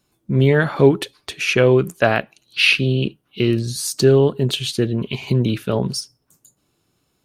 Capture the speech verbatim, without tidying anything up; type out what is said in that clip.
Mir Hote to show that she is still interested in Hindi films.